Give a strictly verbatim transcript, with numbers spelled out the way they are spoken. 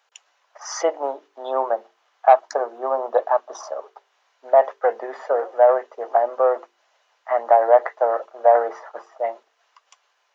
Sidney Newman, after viewing the episode, met producer Verity Lambert and director Waris Hussein.